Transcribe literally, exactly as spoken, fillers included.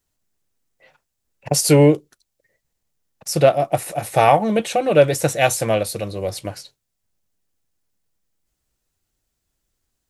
Hast du, hast du da Er- Erfahrung mit schon oder ist das erste Mal, dass du dann sowas machst?